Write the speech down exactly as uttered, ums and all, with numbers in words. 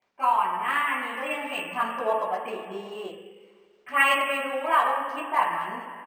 ก่อนหน้านี้ก็ยังเห็นทำตัวปกติดีใครจะไปรู้ล่ะว่ามันคิดแบบนั้น